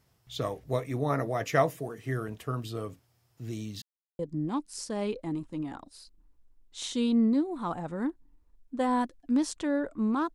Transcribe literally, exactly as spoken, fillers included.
So what you want to watch out for here in terms of these. Did not say anything else. She knew, however, that Mister Mat